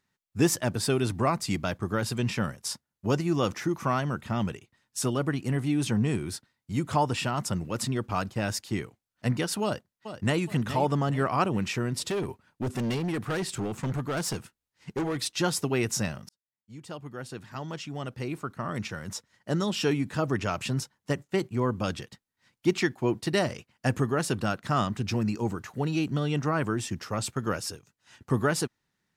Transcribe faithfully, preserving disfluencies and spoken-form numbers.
This episode is brought to you by Progressive Insurance. Whether you love true crime or comedy, celebrity interviews or news, you call the shots on what's in your podcast queue. And guess what? What? Now you can call them on your auto insurance too with the Name Your Price tool from Progressive. It works just the way it sounds. You tell Progressive how much you want to pay for car insurance, and they'll show you coverage options that fit your budget. Get your quote today at Progressive dot com to join the over twenty-eight million drivers who trust Progressive. Progressive.